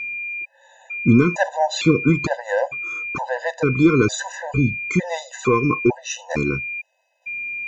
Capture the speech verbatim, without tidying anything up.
Une intervention ultérieure pourrait rétablir la soufflerie cunéiforme originelle.